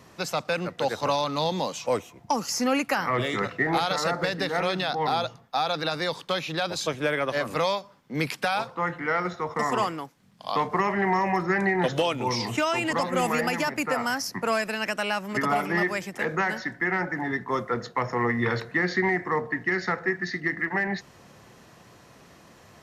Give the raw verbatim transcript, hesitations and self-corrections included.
Θα παίρνουν το χρόνο όμως. Όχι. Όχι, συνολικά. Όχι, όχι. Άρα σε πέντε χρόνια. Άρα, άρα δηλαδή οκτώ χιλιάδες ευρώ μεικτά. οκτώ χιλιάδες το χρόνο. Το, χρόνο. το πρόβλημα όμως δεν είναι στο πόνους. Ποιο το είναι το πρόβλημα, για πείτε μας, Πρόεδρε, να καταλάβουμε δηλαδή, το πρόβλημα που έχετε. Εντάξει, ναι. πήραν την ειδικότητα της παθολογίας. Ποιες είναι οι προοπτικές αυτή τη συγκεκριμένη